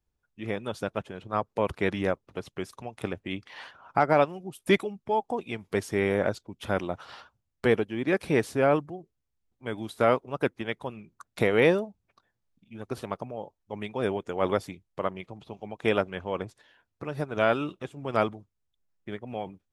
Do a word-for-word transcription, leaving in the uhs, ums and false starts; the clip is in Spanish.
Yo dije, no, esta canción es una porquería, pero después como que le fui agarrando un gustico un poco y empecé a escucharla. Pero yo diría que ese álbum me gusta una que tiene con Quevedo y una que se llama como Domingo de Bote o algo así. Para mí como- son como que las mejores. Pero en general es un buen álbum. Tiene como